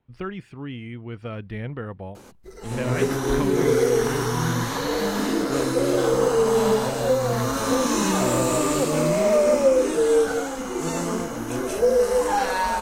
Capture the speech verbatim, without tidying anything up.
thirty-three with uh, Dan Barabalt.